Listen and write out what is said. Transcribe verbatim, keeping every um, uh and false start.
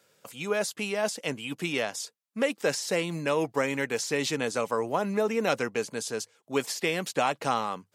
U S P S and U P S. Make the same no-brainer decision as over one million other businesses with Stamps dot com.